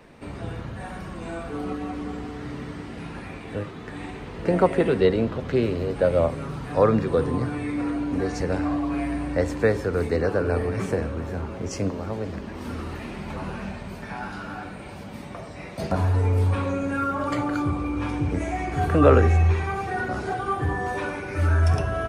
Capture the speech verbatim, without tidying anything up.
핑커피로 내린 커피에다가 얼음 주거든요. 근데 제가 에스프레소로 내려달라고 했어요. 그래서 이 친구가 하고 있는 거예요. 큰 걸로 있어요.